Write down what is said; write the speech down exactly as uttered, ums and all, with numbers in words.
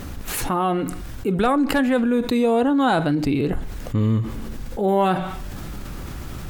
fan, ibland kanske jag vill ut och göra några äventyr. Mm. Och